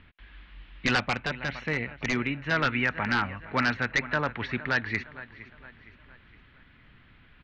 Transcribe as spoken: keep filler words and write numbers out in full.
I l'apartat tercer prioritza la via penal quan es detecta la possible existència.